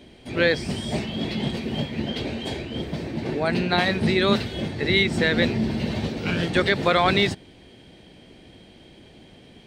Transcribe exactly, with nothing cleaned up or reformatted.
express one nine zero three seven जो कि बरौनी